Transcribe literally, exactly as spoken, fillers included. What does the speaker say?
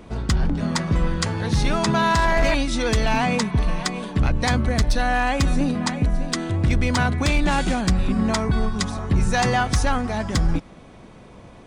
Cause you my angel light, my temperature rising. You be my queen, I don't need no rules. It's a love song, I don't need